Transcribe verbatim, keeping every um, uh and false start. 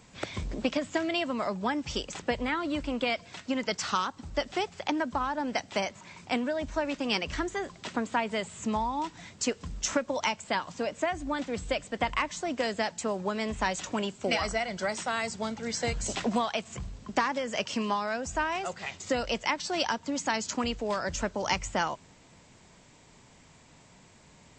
because so many of them are one piece. But now you can get, you know, the top that fits and the bottom that fits and really pull everything in. It comes from sizes small to triple X L. So it says one through six, but that actually goes up to a women's size twenty-four. Now, is that in dress size one through six? Well, it's that is a Kumaro size. Okay. So it's actually up through size twenty-four or triple X L.